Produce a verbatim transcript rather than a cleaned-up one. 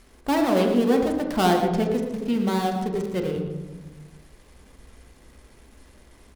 Finally, he lent us a car to take us a few miles to the city.